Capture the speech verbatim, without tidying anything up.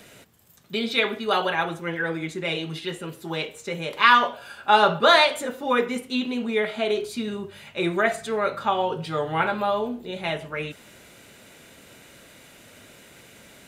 Didn't share with you all what I was wearing earlier today. It was just some sweats to head out. Uh, but for this evening, we are headed to a restaurant called Geronimo. It has raised